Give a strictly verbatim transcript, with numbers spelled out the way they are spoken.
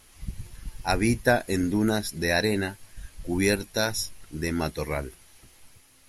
Habita en dunas de arena cubiertas de matorral.